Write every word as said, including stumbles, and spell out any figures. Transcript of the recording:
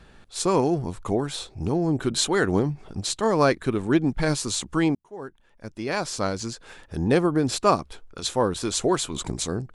So, of course, no one could swear to him, and Starlight could have ridden past the Supreme Court at the ass sizes and never been stopped, as far as this horse was concerned.